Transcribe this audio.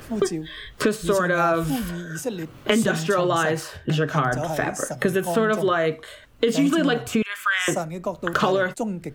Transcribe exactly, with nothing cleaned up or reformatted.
to sort of industrialize jacquard fabric, because it's sort of like, it's usually like two different color